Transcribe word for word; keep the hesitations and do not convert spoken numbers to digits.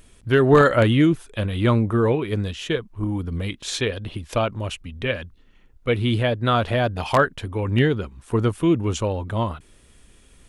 There were a youth and a young girl in the ship who the mate said he thought must be dead, but he had not had the heart to go near them, for the food was all gone.